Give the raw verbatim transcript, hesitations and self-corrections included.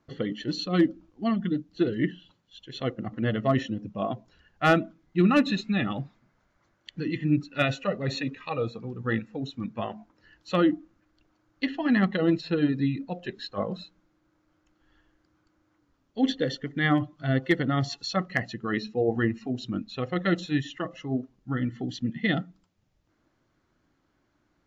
features. So what I'm going to do is just open up an elevation of the bar. Um, you'll notice now that you can uh, straight away see colours on all the reinforcement bar. So if I now go into the object styles, Autodesk have now uh, given us subcategories for reinforcement. So if I go to structural reinforcement here,